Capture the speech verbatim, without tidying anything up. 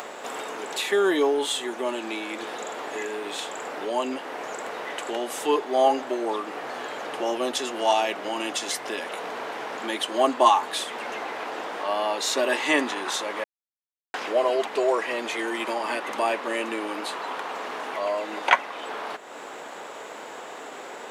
Materials you're going to need is one twelve foot long board, twelve inches wide, one inches thick. It makes one box. Uh, a set of hinges. I got one old door hinge here. You don't have to buy brand new ones. Um,